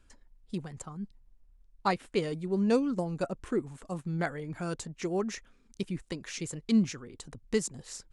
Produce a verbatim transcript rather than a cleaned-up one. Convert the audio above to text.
he went on. "I fear you will no longer approve of marrying her to George, if you think she's an injury to the business."